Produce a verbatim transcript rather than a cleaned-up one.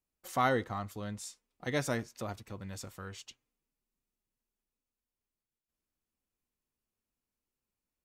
Fiery Confluence. I guess I still have to kill the Nissa first.